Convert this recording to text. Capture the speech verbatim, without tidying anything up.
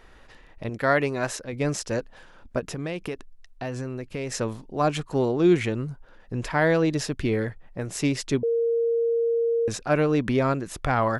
and guarding us against it, but to make it, as in the case of logical illusion, entirely disappear and cease to be is utterly beyond its power,